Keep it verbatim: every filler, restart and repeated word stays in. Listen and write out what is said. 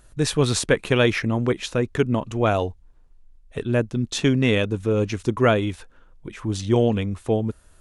This was a speculation on which they could not dwell. It led them too near the verge of the grave, which was yawning for